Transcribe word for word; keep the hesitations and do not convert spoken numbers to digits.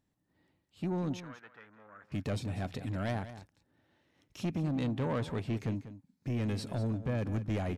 He will enjoy the day more if he doesn't have to interact. Keeping him indoors where he can be in his own bed would be ideal.